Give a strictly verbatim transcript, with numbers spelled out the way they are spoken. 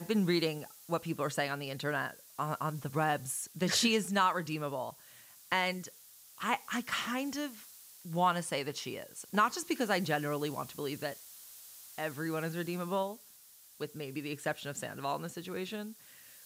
I've been reading what people are saying on the internet, on, on the Rebs, that she is not redeemable. And I, I kind of want to say that she is. Not just because I generally want to believe that everyone is redeemable, with maybe the exception of Sandoval in this situation,